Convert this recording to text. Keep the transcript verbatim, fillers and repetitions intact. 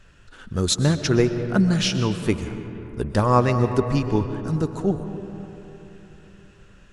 Most naturally, a national figure, the darling of the people and the court.